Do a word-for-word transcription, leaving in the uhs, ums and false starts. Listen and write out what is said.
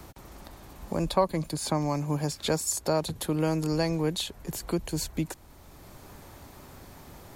When talking to someone who has just started to learn the language, it's good to speak